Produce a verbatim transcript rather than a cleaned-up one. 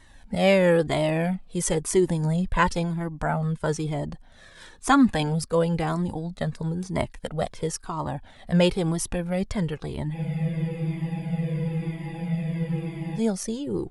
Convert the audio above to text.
"There, there," he said soothingly, patting her brown fuzzy head. Something was going down the old gentleman's neck that wet his collar, and made him whisper very tenderly in her ear, "He'll see you.